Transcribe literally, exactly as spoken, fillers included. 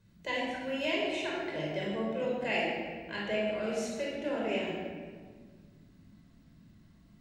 Daeth wyau siocled yn boblogaidd adeg oes Fictoria.